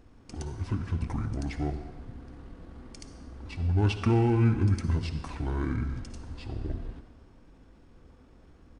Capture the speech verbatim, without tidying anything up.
Uh, I think we can have the green one as well. So I'm a nice guy, and we can have some clay. So on.